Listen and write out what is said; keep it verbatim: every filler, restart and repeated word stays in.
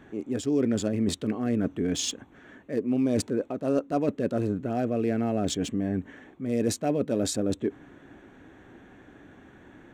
ja suurin osa ihmisistä on aina työssä. Et mun mielestä tavoitteet asetetaan aivan liian alas, jos me ei, me ei edes tavoitella sellaista